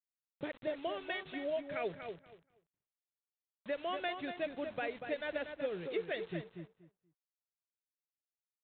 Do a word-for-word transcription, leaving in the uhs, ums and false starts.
But the moment you walk out, the moment you say goodbye, it's another story, isn't it?